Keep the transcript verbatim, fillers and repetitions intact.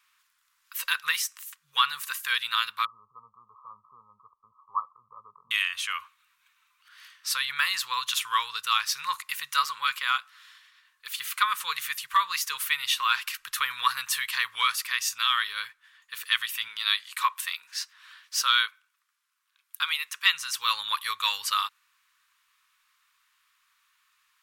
At least one of the thirty-nine above you is going to do the same thing and just be slightly better than you. Yeah, sure. So you may as well just roll the dice. And look, if it doesn't work out, if you've come in forty-fifth, you probably still finish like between one and two K worst case scenario if everything, you know, you cop things. So, I mean, it depends as well on what your goals are.